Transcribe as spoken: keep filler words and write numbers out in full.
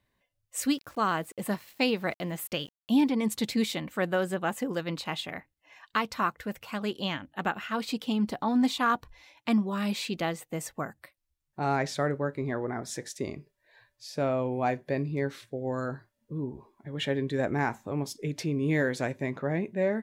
Sweet Claus is a favorite in the state and an institution for those of us who live in Cheshire. I talked with Kelly Ann about how she came to own the shop and why she does this work. Uh, I started working here when I was sixteen. So I've been here for, ooh, I wish I didn't do that math, almost eighteen years, I think, right there.